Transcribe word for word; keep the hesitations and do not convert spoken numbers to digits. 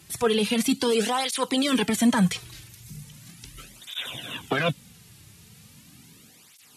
Por el ejército de Israel, su opinión, representante. Bueno,